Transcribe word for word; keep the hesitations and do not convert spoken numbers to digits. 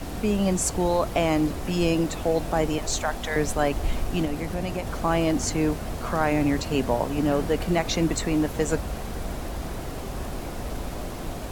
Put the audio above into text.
being in school and being told by the instructors, like, you know, you're going to get clients who cry on your table, you know, the connection between the physical